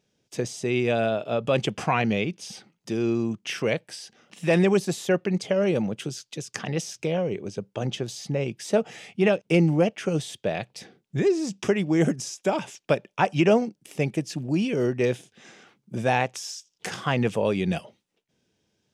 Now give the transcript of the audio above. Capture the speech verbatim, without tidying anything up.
to see a, a bunch of primates do tricks. Then there was the Serpentarium, which was just kind of scary. It was a bunch of snakes. So, you know, in retrospect, this is pretty weird stuff, but I, you don't think it's weird if that's kind of all you know.